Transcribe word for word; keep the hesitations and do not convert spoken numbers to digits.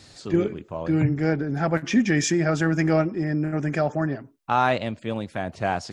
Absolutely, Paulie. Doing good. And how about you, J C? How's everything going in Northern California? I am feeling fantastic.